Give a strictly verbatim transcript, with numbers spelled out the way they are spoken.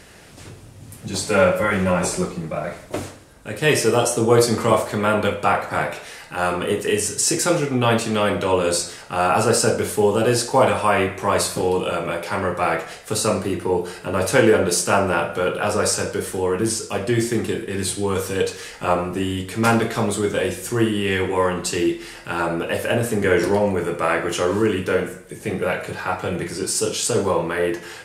Just a very nice looking bag. Okay, so that's the Wotan Craft Commander backpack. Um, it is six hundred ninety-nine dollars. Uh, as I said before, that is quite a high price for um, a camera bag for some people, and I totally understand that, but as I said before, it is, I do think it, it is worth it. Um, the Commander comes with a three-year warranty. Um, if anything goes wrong with the bag, which I really don't think that could happen because it's such so well made,